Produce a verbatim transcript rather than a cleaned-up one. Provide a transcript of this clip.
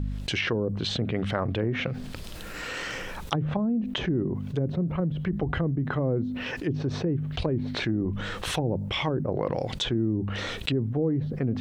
to shore up the sinking foundation. I find, too, that sometimes people come because it's a safe place to fall apart a little, to give voice and